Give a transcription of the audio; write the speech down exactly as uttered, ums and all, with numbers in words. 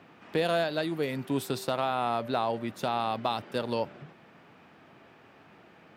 Per la Juventus sarà Vlahovic a batterlo.